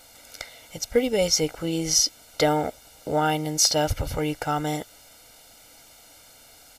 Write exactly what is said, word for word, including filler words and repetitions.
It's pretty basic. Please don't whine and stuff before you comment.